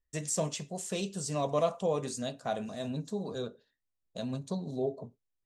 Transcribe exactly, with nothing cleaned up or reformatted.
eles são, tipo, feitos em laboratórios, né, cara? É muito, é, é muito louco.